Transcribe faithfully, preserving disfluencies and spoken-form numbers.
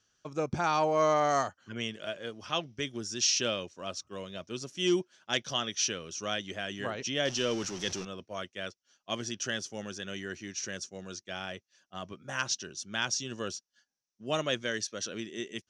of the power. I mean, uh, how big was this show for us growing up? There was a few iconic shows, right? You had your right. G I Joe, which we'll get to another podcast. Obviously, Transformers. I know you're a huge Transformers guy, uh, but Masters, Master Universe, one of my very special. I mean, if